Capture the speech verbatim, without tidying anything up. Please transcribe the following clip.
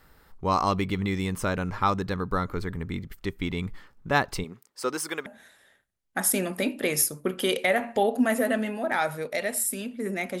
while I'll be giving you the insight on how the Denver Broncos are going to be defeating that team. So this is going to be... Assim, não tem preço, porque era pouco, mas era memorável. Era simples, né? Que a